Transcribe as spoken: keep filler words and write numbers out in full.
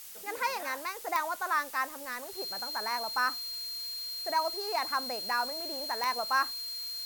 งั้นถ้าอย่างนั้นแม่งแสดงว่าตารางการทำงานมันผิดมาตั้งแต่แรกแล้วปะแสดงว่าพี่อะทำเบรกดาวน์ไม่ดีตั้งแต่แรกแล้วปะ